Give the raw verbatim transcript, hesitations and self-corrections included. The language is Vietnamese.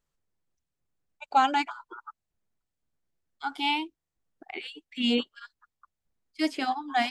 Cái quán đấy. Ok, vậy đi. Thì trưa chiều hôm đấy